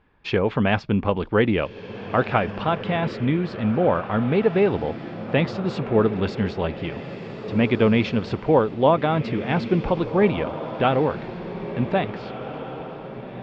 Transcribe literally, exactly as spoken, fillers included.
Show from Aspen Public Radio. Archive podcasts, news, and more are made available thanks to the support of listeners like you. To make a donation of support, log on to aspen public radio dot org. And thanks.